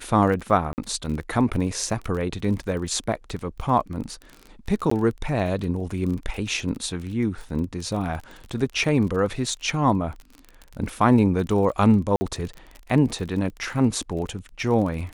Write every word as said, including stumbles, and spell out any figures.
far advanced and the company separated into their respective apartments, Pickle repaired in all the impatience of youth and desire to the chamber of his charmer, and finding the door unbolted, entered in a transport of joy.